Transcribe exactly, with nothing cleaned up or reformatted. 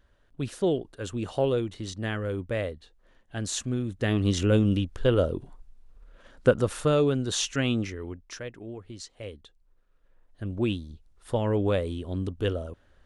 We thought as we hollowed his narrow bed and smoothed down his lonely pillow, that the foe and the stranger would tread o'er his head, and we far away on the billow.